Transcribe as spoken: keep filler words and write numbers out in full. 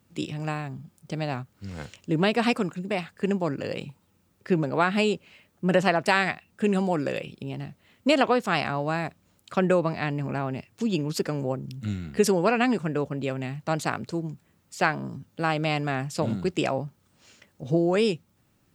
ติข้างล่างใช่ไหมล่ะหรือไม่ก็ให้คนขึ้นไปขึ้นข้างบนเลยคือเหมือนกับว่าให้มอเตอร์ไซค์รับจ้างอ่ะขึ้นข้างบนเลยอย่างเงี้ยนะเนี่ยเราก็ไปฝ่ายเอาว่าคอนโดบางอันของเราเนี่ยผู้หญิงรู้สึกกังวลคือสมมติว่าเรานั่งอยู่คอนโดคนเดียวนะตอนสามทุ่มสั่งไลน์แมนมาส่งก๋วยเตี๋ยวโอ้โห